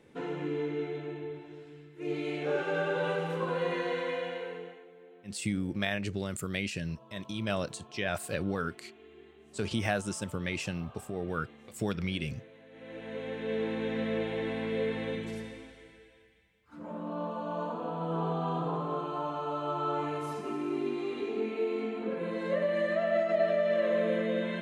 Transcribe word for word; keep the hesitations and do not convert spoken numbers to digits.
into manageable information and email it to Jeff at work so he has this information before work, before the meeting.